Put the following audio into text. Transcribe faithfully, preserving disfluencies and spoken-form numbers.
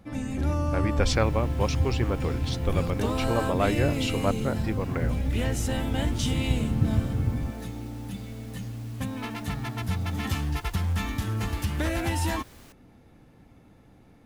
Habita selva, boscos i matolls de la península Malaia, Sumatra i Borneo.